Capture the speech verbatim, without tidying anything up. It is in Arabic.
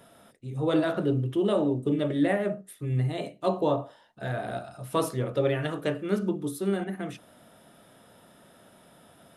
هو اللي اخذ البطوله، وكنا بنلاعب في النهائي اقوى آه، فصل يعتبر. يعني هو كانت الناس بتبص لنا ان احنا مش